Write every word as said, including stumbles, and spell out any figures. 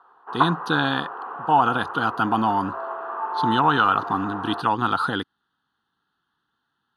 Det är inte bara rätt att äta en banan som jag gör, att man bryter av den här själv